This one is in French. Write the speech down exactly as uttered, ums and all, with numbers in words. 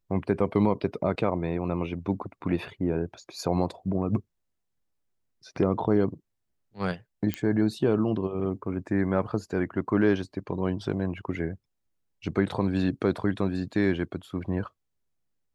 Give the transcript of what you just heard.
Bon, peut-être un peu moins, peut-être un quart, mais on a mangé beaucoup de poulet frit euh, parce que c'est vraiment trop bon là-bas. C'était incroyable. Ouais. Et je suis allé aussi à Londres euh, quand j'étais, mais après c'était avec le collège, et c'était pendant une semaine, du coup j'ai j'ai pas eu le temps de visiter, pas trop eu le temps de visiter, et j'ai peu de souvenirs.